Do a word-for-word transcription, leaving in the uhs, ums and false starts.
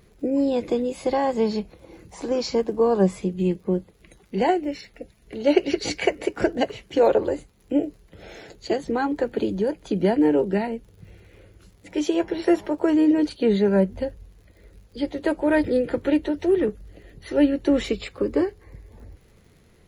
Нет, они сразу же слышат голос и бегут. Лялюшка, Лялюшка, ты куда вперлась? Сейчас мамка придет, тебя наругает. Скажи, я пришла спокойной ночки желать, да? Я тут аккуратненько притутулю свою тушечку, да?